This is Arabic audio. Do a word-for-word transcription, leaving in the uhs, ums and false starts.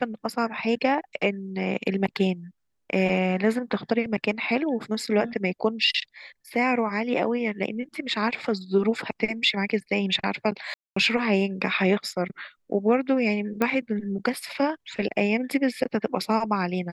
ان اصعب حاجة ان المكان، آه لازم تختاري مكان حلو وفي نفس الوقت ما يكونش سعره عالي قوي، يعني لان انت مش عارفة الظروف هتمشي معاكي ازاي، مش عارفة المشروع هينجح هيخسر. وبرضه يعني الواحد المجازفة في الايام دي بالذات هتبقى صعبة علينا.